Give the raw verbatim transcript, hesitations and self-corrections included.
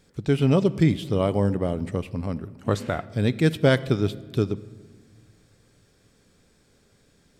But there's another piece that I learned about in Trust one hundred. What's that? And it gets back to the to the